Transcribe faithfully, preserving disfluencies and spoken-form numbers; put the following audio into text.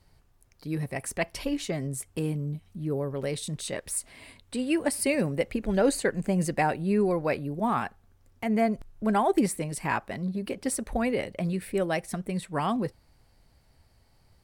Do you have expectations in your relationships? Do you assume that people know certain things about you or what you want? And then when all these things happen, you get disappointed and you feel like something's wrong with